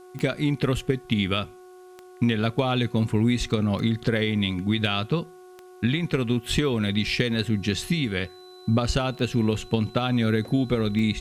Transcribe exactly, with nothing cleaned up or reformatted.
introspettiva, nella quale confluiscono il training guidato, l'introduzione di scene suggestive basate sullo spontaneo recupero di